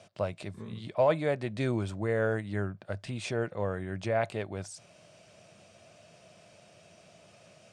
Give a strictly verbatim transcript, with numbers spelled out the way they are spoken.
Like if mm. you, all you had to do was wear your a t-shirt or your jacket with